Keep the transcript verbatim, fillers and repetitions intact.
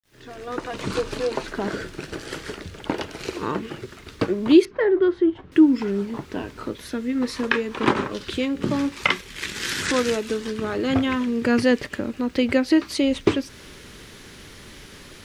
Trzeba latać po płotkach. O. Blister dosyć duży. Tak, odstawimy sobie go na okienko. Folia do wywalenia. Gazetka. Na tej gazetce jest przez